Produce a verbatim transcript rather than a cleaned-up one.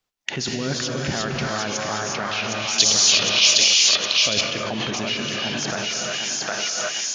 His works were characterized by a rationalistic approach, both to composition and space.